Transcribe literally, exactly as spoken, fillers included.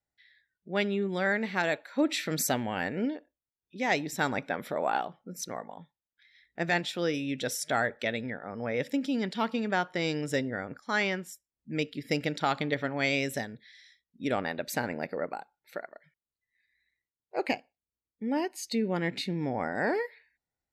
When you learn how to coach from someone, yeah, you sound like them for a while. It's normal. Eventually, you just start getting your own way of thinking and talking about things, and your own clients make you think and talk in different ways, and you don't end up sounding like a robot forever. Okay, let's do one or two more.